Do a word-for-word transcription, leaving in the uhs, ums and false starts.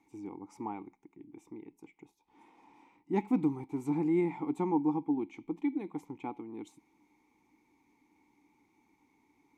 Фізіолог, смайлик такий, де сміється щось. Як ви думаєте, взагалі, у цьому благополуччю потрібно якось навчати в університеті?